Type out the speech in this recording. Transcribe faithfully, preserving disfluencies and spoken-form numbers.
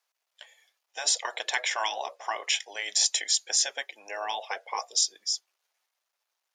This architectural approach leads to specific neural hypotheses.